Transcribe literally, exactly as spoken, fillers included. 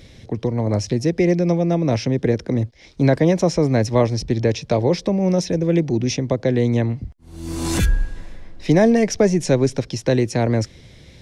культурного наследия, переданного нам нашими предками. И, наконец, осознать важность передачи того, что мы унаследовали будущим поколениям. Финальная экспозиция выставки «Столетие армянского